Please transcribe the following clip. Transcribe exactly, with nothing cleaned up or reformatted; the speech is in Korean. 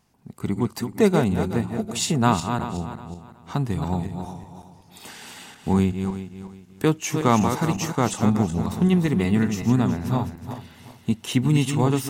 그리고 특대가 있는데 혹시나라고 한대요. 뭐 뼈 추가, 뭐 살이 추가, 전부 뭐 손님들이 메뉴를 주문하면서 이 기분이 좋아졌을